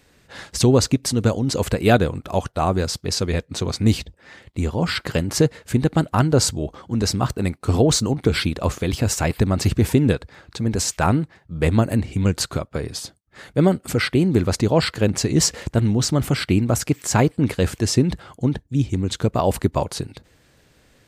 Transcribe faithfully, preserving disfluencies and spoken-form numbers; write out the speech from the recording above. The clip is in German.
Sowas gibt's nur bei uns auf der Erde und auch da wäre es besser, wir hätten sowas nicht. Die Roche-Grenze findet man anderswo und es macht einen großen Unterschied, auf welcher Seite man sich befindet. Zumindest dann, wenn man ein Himmelskörper ist. Wenn man verstehen will, was die Roche-Grenze ist, dann muss man verstehen, was Gezeitenkräfte sind und wie Himmelskörper aufgebaut sind.